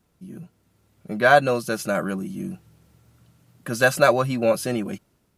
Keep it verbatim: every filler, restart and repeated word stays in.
you. And God knows that's not really you. Because that's not what he wants anyway.